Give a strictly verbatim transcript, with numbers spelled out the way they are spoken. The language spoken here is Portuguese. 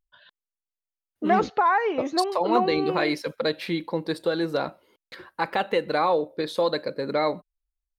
Meus hum, pais não... Só um não... adendo, Raíssa, pra te contextualizar. A catedral, o pessoal da catedral,